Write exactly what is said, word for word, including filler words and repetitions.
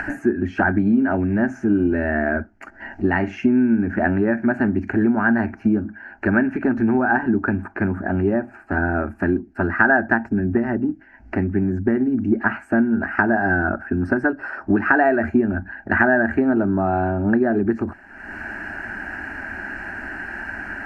الشعبيين او الناس اللي اللي عايشين في ارياف مثلا بيتكلموا عنها كتير. كمان فكره ان هو اهله كان كانوا في ارياف، فالحلقه بتاعت النداهه دي كان بالنسبه لي دي احسن حلقه في المسلسل. والحلقه الاخيره الحلقه الاخيره لما رجع لبيت